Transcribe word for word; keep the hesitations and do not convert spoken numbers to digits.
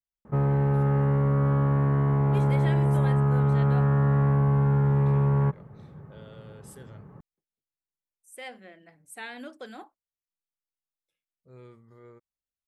Oui, j'ai déjà vu Forrest Gump, j'adore. Ok, d'accord. Euh, Seven. Seven. Ça a un autre nom? Euh,